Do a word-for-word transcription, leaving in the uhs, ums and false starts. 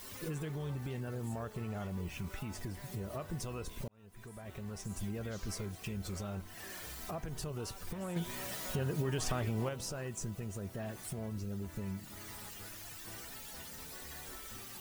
is there going to be another marketing automation piece? Because you know, up until this point, if you go back and listen to the other episodes James was on, up until this point, you know, we're just talking websites and things like that, forms and everything.